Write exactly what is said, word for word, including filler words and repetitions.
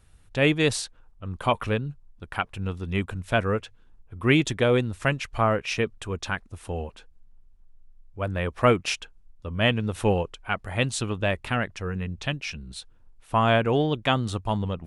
Davis and Coquelin, the captain of the new Confederate, agreed to go in the French pirate ship to attack the fort. When they approached, the men in the fort, apprehensive of their character and intentions, fired all the guns upon them at